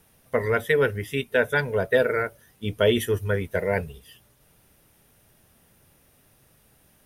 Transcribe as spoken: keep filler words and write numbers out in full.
per les seves visites a Anglaterra i països mediterranis.